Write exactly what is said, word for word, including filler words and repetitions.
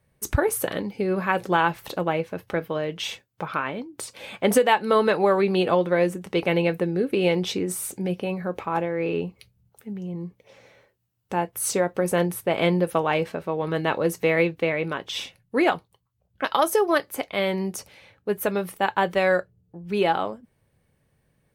this person who had left a life of privilege behind. And so that moment where we meet Old Rose at the beginning of the movie and she's making her pottery, I mean, that represents the end of a life of a woman that was very, very much real. I also want to end with some of the other real